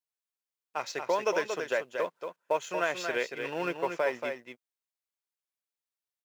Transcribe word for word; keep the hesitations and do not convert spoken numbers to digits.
A seconda del soggetto, possono essere in un unico file di